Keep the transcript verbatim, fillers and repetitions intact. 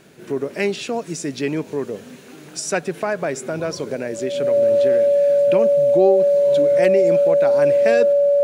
Product. Ensure it's a genuine product, certified by Standards Organization of Nigeria. Don't go to any importer and help